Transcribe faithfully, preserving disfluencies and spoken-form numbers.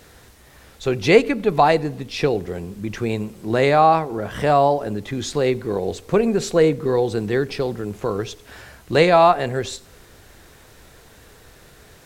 So Jacob divided the children between Leah, Rachel, and the two slave girls, putting the slave girls and their children first. Leah and her